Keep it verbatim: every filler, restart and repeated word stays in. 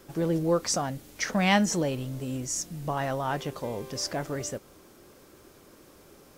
really works on translating these biological discoveries that